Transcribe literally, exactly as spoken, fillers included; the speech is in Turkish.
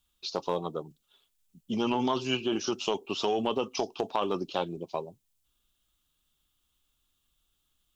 işte falan adamın. İnanılmaz yüzdeli şut soktu. Savunmada çok toparladı kendini falan.